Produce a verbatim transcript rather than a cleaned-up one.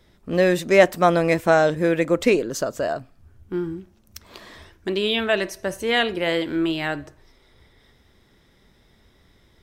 Nu vet man ungefär hur det går till, så att säga. Mm. Men det är ju en väldigt speciell grej med